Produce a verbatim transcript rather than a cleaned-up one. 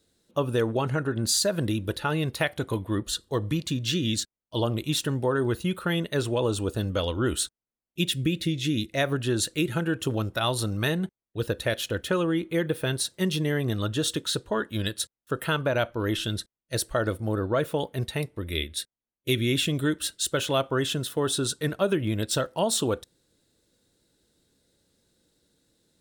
of their one hundred seventy Battalion Tactical Groups, or B T Gs, along the eastern border with Ukraine as well as within Belarus. Each B T G averages eight hundred to one thousand men, with attached artillery, air defense, engineering, and logistics support units for combat operations as part of motor rifle and tank brigades. Aviation groups, special operations forces, and other units are also attached